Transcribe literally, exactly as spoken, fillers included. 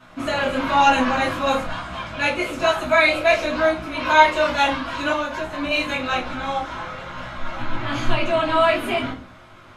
themselves and fallen, but I suppose like this is just a very special group to be part of, and you know, it's just amazing, like, you know. I don't know, I'd say